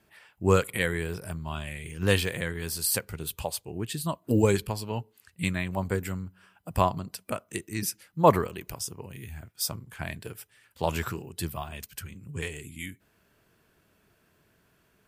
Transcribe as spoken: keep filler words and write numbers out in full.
work areas and my leisure areas as separate as possible, which is not always possible in a one-bedroom apartment, but it is moderately possible. You have some kind of logical divide between where you